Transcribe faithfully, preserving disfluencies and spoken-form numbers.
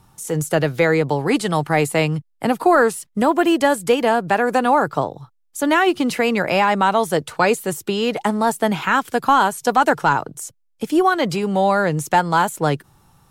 instead of variable regional pricing. And of course, nobody does data better than Oracle. So now you can train your A I models at twice the speed and less than half the cost of other clouds. If you want to do more and spend less like